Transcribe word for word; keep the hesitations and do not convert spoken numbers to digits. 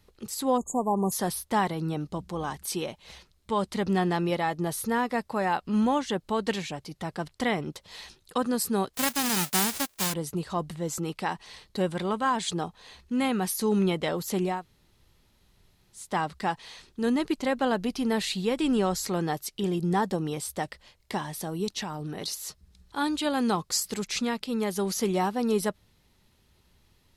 suočavamo sa starenjem populacije. Potrebna nam je radna snaga koja može podržati takav trend, odnosno treba nam baza poreznih obveznika. To je vrlo važno. Nema sumnje da je useljavanje stavka, no ne bi trebala biti naš jedini oslonac ili nadomjestak, kazao je Chalmers. Angela Knox, stručnjakinja za useljavanje i za